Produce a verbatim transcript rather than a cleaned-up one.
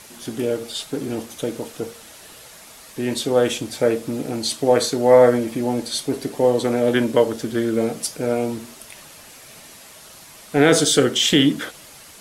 to be able to split, you know, to take off the, the insulation tape and, and splice the wiring if you wanted to split the coils on it. I didn't bother to do that. Um, and as they're so cheap,